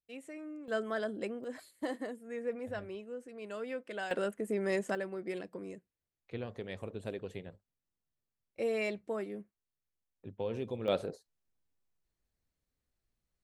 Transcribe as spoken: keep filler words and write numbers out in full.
Dicen las malas lenguas, dicen mis Ajá. amigos y mi novio que la verdad es que sí me sale muy bien la comida. ¿Qué es lo que mejor te sale cocinar? Eh, el pollo. ¿El pollo y cómo lo haces?